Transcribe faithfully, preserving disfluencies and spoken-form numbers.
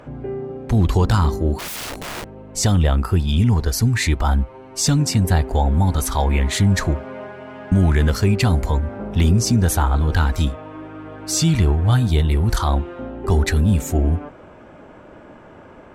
布托大湖像两颗遗落的松石般镶嵌在广袤的草原深处，牧人的黑帐篷零星地洒落大地，溪流蜿蜒流淌，构成一幅